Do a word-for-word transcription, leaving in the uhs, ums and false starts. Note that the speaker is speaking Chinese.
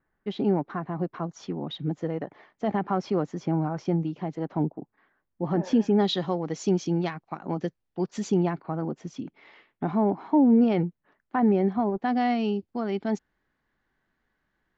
就是因为我怕他会抛弃我什么之类的，在他抛弃我之前，我要先离开这个痛苦。我很庆幸那时候我的信心压垮，我的不自信压垮了我自己。然后后面半年后，大概过了一段时